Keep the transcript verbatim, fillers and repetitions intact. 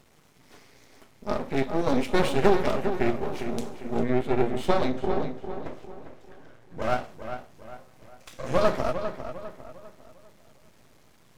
Uh, people, and especially his type of people, will use it as a selling tool. Right, right, right, right. Another type,